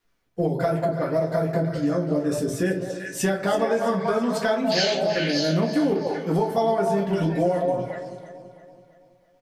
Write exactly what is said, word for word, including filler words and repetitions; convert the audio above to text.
Pô, o cara, agora o cara é campeão do A D C C, você acaba levantando os caras em volta também, né? Não que o... Eu vou falar um exemplo do Gordon.